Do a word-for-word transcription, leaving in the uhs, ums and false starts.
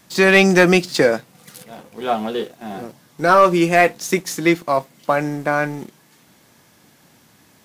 Stirring the mixture. Ya, ulang balik. Ha. Now we had six leaf of pandan